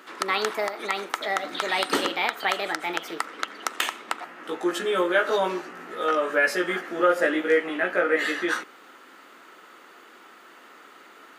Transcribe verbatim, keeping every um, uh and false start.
Ninth ninth जुलाई की date है, Friday बनता है नेक्स्ट वीक। तो कुछ नहीं हो गया तो हम वैसे भी पूरा सेलिब्रेट नहीं ना कर रहे हैं क्योंकि